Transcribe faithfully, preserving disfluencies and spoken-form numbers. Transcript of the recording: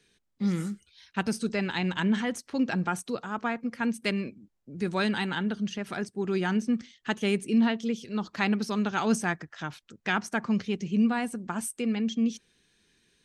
Mhm. Hattest du denn einen Anhaltspunkt, an was du arbeiten kannst? Denn wir wollen einen anderen Chef als Bodo Jansen, hat ja jetzt inhaltlich noch keine besondere Aussagekraft. Gab es da konkrete Hinweise, was den Menschen nicht